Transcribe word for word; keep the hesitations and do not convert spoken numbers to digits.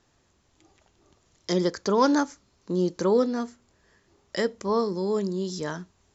электронов нейтронов аполлония